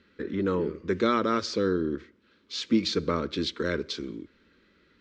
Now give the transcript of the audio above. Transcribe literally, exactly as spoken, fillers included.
You know, yeah. the God I serve speaks about just gratitude.